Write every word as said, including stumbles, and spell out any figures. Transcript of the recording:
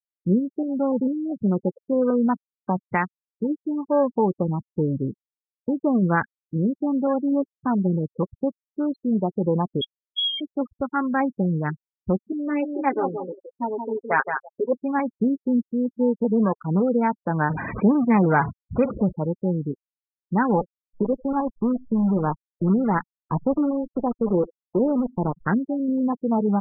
任天堂 ディーエス の特性をうまく使った通信方法となっている。以前は任天堂 ディーエス 間での直接通信だけでなく、ソフト販売店や都心の駅などに設置されていたすれ違い通信中継所でも可能であったが、現在は撤去されている。なお、すれ違い通信では、犬は遊びに行くだけでゲームから完全にいなくなります